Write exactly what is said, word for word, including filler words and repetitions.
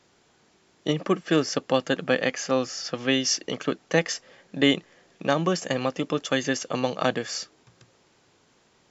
Input fields supported by Excel surveys include text, date, numbers and multiple choices among others.